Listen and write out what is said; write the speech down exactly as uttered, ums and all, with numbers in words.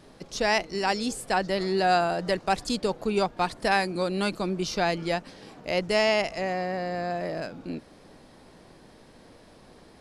C'è la lista del, del partito a cui io appartengo, Noi con Biceglie, ed è... Eh,